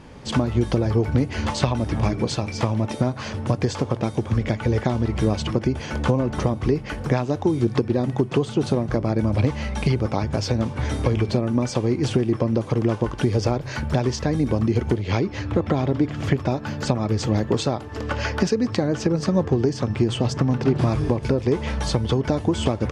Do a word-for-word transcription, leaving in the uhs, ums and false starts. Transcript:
युद्धलाई रोक्ने सहमति भएको छ। सहमतिमा मध्यस्थकर्ताको भूमिका खेलेका अमेरिकी राष्ट्रपति डोनाल्ड ट्रम्पले गाजाको युद्ध विरामको दोस्रो चरणका बारेमा भने केही बताएका छैनन्। पहिलो चरणमा सबै इजरायली बन्दकहरू लगभग दुई हजार प्यालेस्टाइनी बन्दीहरूको रिहाई र प्रारम्भिक फिर्ता समावेश रहेको छ। यसैबीच च्यानल सेभेनसँग बोल्दै संघीय स्वास्थ्य मन्त्री मार्क बटलरले सम्झौताको स्वागत